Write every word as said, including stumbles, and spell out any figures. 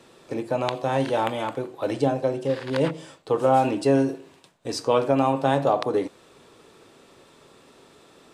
click करना होता है, या हमें यहाँ पे अधिक जानकारी के लिए थोड़ा नीचे स्क्रॉल करना होता है तो आपको देख